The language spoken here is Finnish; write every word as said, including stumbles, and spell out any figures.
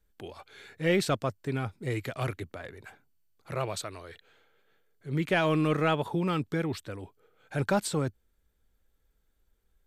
loppua. Ei sapattina eikä arkipäivinä. Rava sanoi. Mikä on Rav Hunan perustelu? Hän katsoi, että